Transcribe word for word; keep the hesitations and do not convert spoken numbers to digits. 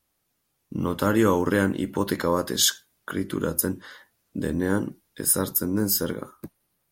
Notario aurrean hipoteka bat eskrituratzen denean ezartzen den zerga.